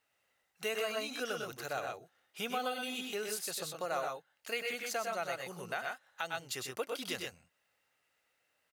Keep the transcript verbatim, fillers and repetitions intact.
देग्लायनि गोलोम बोथोराव हिमालयनि हिल स्टेशनफोराव ट्रेफिक जाम जानायखौ नुना आं जोबोद गिदों।